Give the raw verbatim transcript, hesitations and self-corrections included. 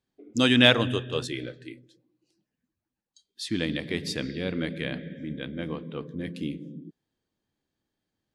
Nagyon elrontotta az életét. Szüleinek egyszem gyermeke, mindent megadtak neki,